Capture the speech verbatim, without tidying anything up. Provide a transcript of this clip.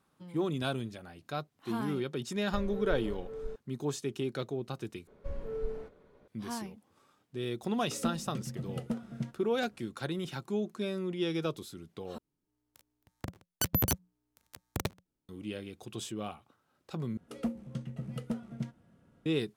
ようになるんじゃないかっていう、うんはい、やっぱりいちねんはんごぐらいを見越して計画を立てていくんですよ、はい、でこの前試算したんですけどプロ野球仮にひゃくおくえん売上だとすると売上今年は多分で